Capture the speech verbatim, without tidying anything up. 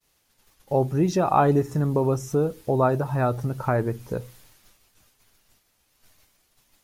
Obrije ailesinin babası olayda hayatını kaybetti.